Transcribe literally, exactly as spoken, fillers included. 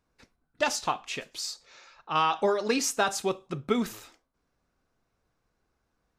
desktop chips. Uh, or at least that's what the booth